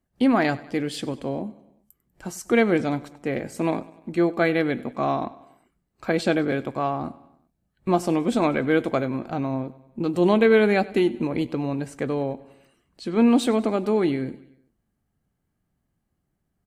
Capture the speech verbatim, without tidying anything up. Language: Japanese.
今やってる仕事、タスクレベルじゃなくて、その業界レベルとか、会社レベルとか、まあその部署のレベルとかでも、あの、どのレベルでやってもいいと思うんですけど、自分の仕事がどういう